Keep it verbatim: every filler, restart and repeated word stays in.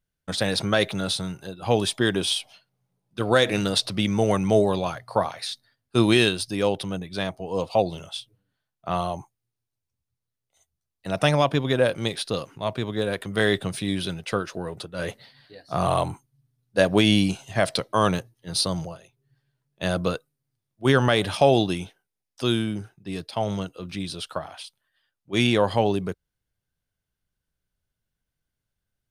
understand it's making us, and the Holy Spirit is directing us to be more and more like Christ, who is the ultimate example of holiness. Um, and I think a lot of people get that mixed up. A lot of people get that very confused in the church world today. Yes. Um, that we have to earn it in some way. Uh, but we are made holy through the atonement of Jesus Christ. We are holy because